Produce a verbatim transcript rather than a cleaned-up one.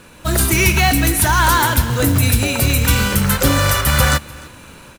Sigue pensando en ti.